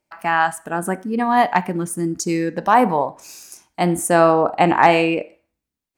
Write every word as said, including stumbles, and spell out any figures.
podcast, but I was like, you know what? I can listen to the Bible. And so, and I